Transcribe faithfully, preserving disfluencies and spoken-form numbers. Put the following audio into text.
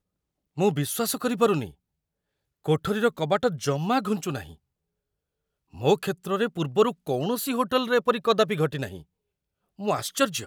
ମୁଁ ବିଶ୍ୱାସ କରିପାରୁନି, କୋଠରୀର କବାଟ ଜମା ଘୁଞ୍ଚୁନାହିଁ! ମୋ କ୍ଷେତ୍ରରେ ପୂର୍ବରୁ କୌଣସି ହୋଟେଲରେ ଏପରି କଦାପି ଘଟିନାହିଁ। ମୁଁ ଆଶ୍ଚର୍ଯ୍ୟ!